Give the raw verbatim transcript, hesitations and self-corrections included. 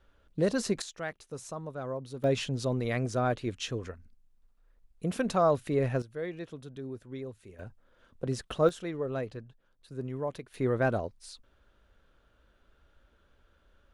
Let us extract the sum of our observations on the anxiety of children. Infantile fear has very little to do with real fear, but is closely related to the neurotic fear of adults.